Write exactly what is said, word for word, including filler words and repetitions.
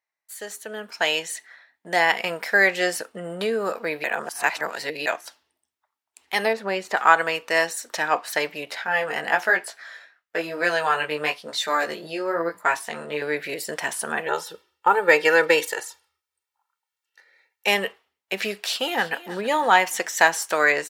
system in place that encourages new review reviews. And there's ways to automate this to help save you time and efforts, but you really want to be making sure that you are requesting new reviews and testimonials on a regular basis. And if you can, real life success stories